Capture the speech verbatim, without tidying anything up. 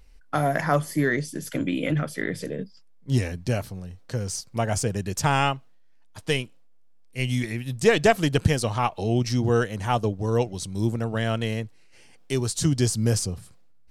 uh, how serious this can be and how serious it is. Yeah, definitely. Because like I said, at the time, I think, and you, it definitely depends on how old you were and how the world was moving around in. It was too dismissive